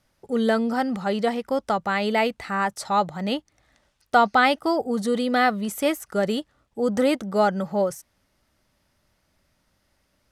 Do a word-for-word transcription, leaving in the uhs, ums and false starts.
उल्लङ्घन भइरहेको तपाईँलाई थाहा छ भने, तपाईँको उजुरीमा विशेष गरी उद्धृत गर्नुहोस्।